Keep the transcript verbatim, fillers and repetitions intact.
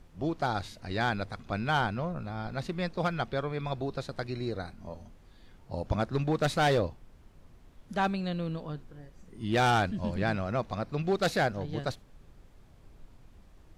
butas, ayan, natakpan na, no? Na, nasimentohan na, pero may mga butas sa tagiliran. O, o pangatlong butas tayo. Daming nanonood, Pres. Yan, o, yan, o, ano, pangatlong butas yan, o, butas.